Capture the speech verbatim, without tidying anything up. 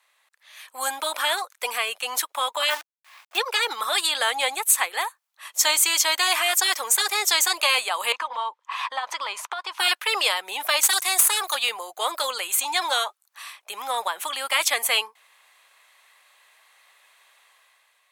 換步跑定係競速破關？點解唔可以兩樣一齊呢？隨時隨地下載同收聽最新嘅遊戲曲目，立即嚟 Spotify Premium 免費收聽三個月無廣告離線音樂。點我還覆了解詳情。